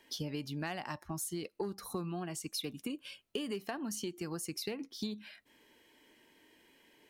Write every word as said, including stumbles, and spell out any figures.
qui avaient du mal à penser autrement la sexualité, et des femmes aussi hétérosexuelles qui